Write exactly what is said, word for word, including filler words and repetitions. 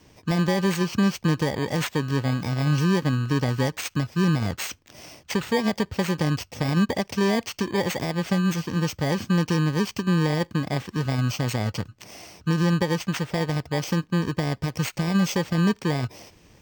Man werde sich nicht mit der U S-Regierung arrangieren, widersetzt McWinets. Zuvor hatte Präsident Trump erklärt, die U S A befinden sich in Gesprächen mit den richtigen Leuten auf iranischer Seite. Medienberichten zufolge hat Washington über pakistanische Vermittler